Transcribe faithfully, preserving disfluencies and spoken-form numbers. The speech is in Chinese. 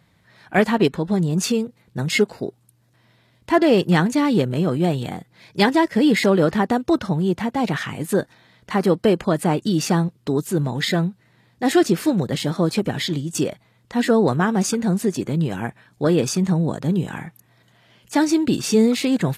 而她比婆婆年轻，能吃苦。她对娘家也没有怨言，娘家可以收留她，但不同意她带着孩子，她就被迫在异乡独自谋生。那说起父母的时候却表示理解，她说我妈妈心疼自己的女儿，我也心疼我的女儿。将心比心是一种